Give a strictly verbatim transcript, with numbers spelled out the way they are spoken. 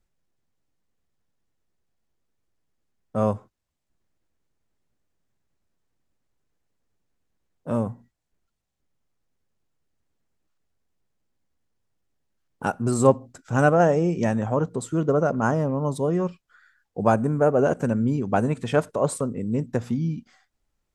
اه. اه. ع- بالظبط. فانا بقى ايه يعني حوار التصوير ده بدأ معايا من وانا صغير، وبعدين بقى بدأت انميه، وبعدين اكتشفت اصلا ان انت في